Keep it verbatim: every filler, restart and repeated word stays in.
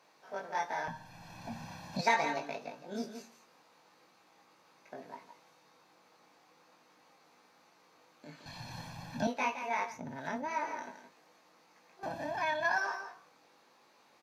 Kurwa to... Żaden nie powiedział. Nic. Kurwa. I tak zawsze. No, no, no. Kurwa, no.